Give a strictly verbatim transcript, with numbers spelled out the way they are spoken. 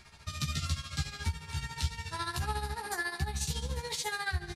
啊，心上